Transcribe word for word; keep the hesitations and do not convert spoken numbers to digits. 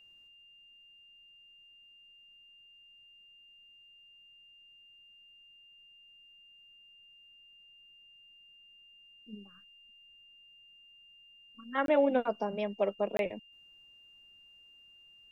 Va. Mándame uno también por correo.